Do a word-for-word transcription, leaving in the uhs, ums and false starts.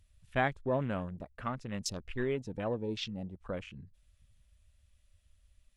fact well known that continents have periods of elevation and depression.